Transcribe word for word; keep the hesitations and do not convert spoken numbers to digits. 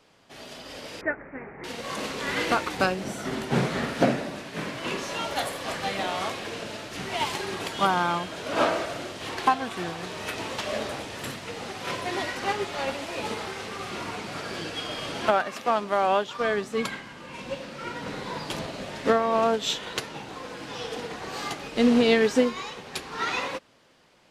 Duck face. Wow. Canada. Alright, let's find Raj. Where is he? Raj. In here, is he?